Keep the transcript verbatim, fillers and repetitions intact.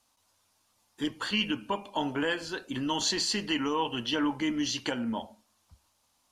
Épris de pop anglaise, ils n'ont cessé dès lors de dialoguer musicalement.